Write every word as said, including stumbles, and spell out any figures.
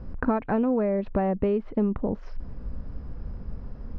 Caught unawares by a base impulse.